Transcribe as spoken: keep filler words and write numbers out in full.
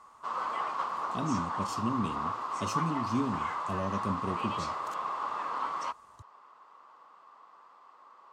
A mi, personalment, això m'il·lusiona alhora que em preocupa.